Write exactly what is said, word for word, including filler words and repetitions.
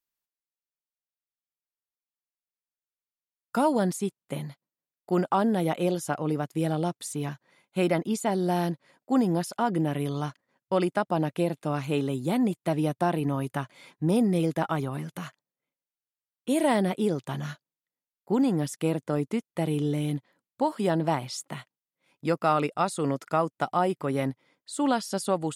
Kauan sitten, kun Anna ja Elsa olivat vielä lapsia, heidän isällään, kuningas Agnarilla, oli tapana kertoa heille jännittäviä tarinoita menneiltä ajoilta. Eräänä iltana kuningas kertoi tyttärilleen Pohjan väestä, joka oli asunut kautta aikojen sulassa sovussa